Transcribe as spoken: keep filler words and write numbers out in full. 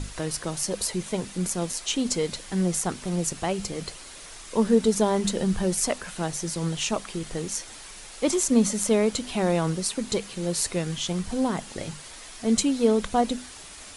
those gossips who think themselves cheated unless something is abated, or who design to impose sacrifices on the shopkeepers, it is necessary to carry on this ridiculous skirmishing politely, and to yield by de